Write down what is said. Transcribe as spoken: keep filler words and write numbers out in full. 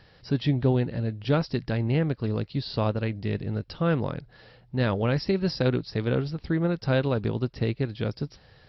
so that you can go in and adjust it dynamically like you saw that I did in the timeline. Now, when I save this out, it would save it out as a three minute title. I'd be able to take it, adjust it.